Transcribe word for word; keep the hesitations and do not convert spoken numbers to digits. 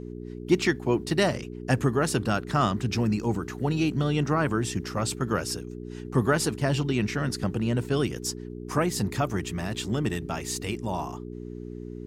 Get your quote today at Progressive dot com to join the over twenty-eight million drivers who trust Progressive. Progressive Casualty Insurance Company and Affiliates. Price and coverage match limited by state law.